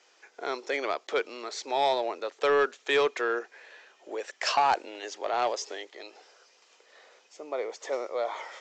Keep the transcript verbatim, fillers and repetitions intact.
I'm thinking about putting a smaller one, the third filter with cotton is what I was thinking. Somebody was telling, well,